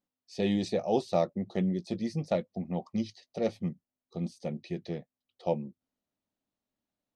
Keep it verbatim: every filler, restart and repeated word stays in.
Seriöse Aussagen können wir zu diesem Zeitpunkt noch nicht treffen, konstatierte Tom.